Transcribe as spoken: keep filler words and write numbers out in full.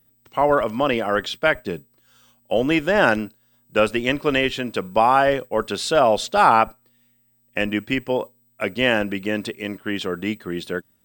power of money are expected. Only then does the inclination to buy or to sell stop, and do people again begin to increase or decrease their